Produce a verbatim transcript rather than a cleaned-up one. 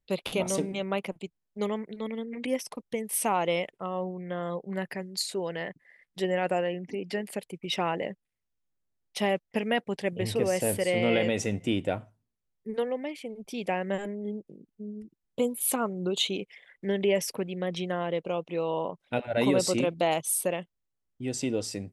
perché Ma non se... mi è mai capitato, non, ho- non- non riesco a pensare a una, una canzone generata dall'intelligenza artificiale. Cioè, per me potrebbe In che solo senso? Non l'hai essere, mai sentita? non l'ho mai sentita, ma mm, mm, pensandoci non riesco ad immaginare proprio Allora, io come sì, potrebbe essere. io sì l'ho sentita.